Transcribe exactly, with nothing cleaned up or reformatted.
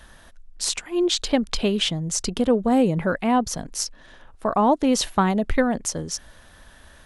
Strange temptations to get away in her absence, for all these fine appearances.